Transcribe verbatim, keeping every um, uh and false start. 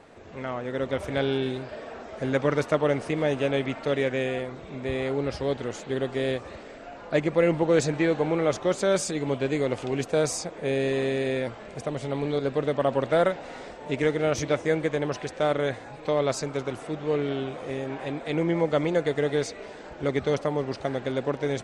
No, yo creo que al final el deporte está por encima y ya no hay victoria de, de unos u otros. Yo creo que hay que poner un poco de sentido común en las cosas y, como te digo, los futbolistas eh, estamos en el mundo del deporte para aportar y creo que es una situación que tenemos que estar todas las entes del fútbol en, en, en un mismo camino, que creo que es lo que todos estamos buscando, que el deporte